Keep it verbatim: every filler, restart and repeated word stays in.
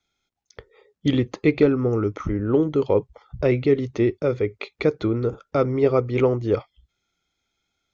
Il est également le plus long d'Europe, à égalité avec Katun à Mirabilandia.